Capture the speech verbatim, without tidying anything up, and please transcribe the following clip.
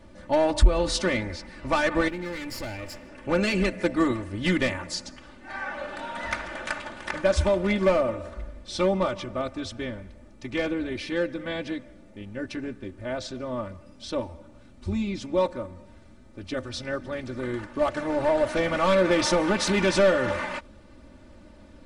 All twelve strings vibrating your insides. When they hit the groove, you danced. And that's what we love so much about this band. Together they shared the magic, they nurtured it, they passed it on. So, please welcome the Jefferson Airplane to the Rock and Roll Hall of Fame, an honor they so richly deserve.